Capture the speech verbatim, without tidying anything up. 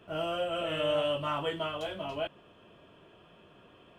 เออมาไว้มาไว้มาไว้